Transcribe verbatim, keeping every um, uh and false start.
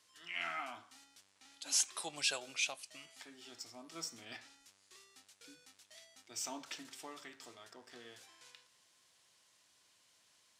Ja. Das sind komische Errungenschaften. Kriege ich jetzt was anderes? Nee. Der Sound klingt voll retro-like, okay.